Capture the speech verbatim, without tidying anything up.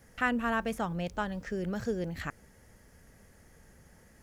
ทานพาราไปสองเม็ดตอนกลางคืนเมื่อคืนค่ะ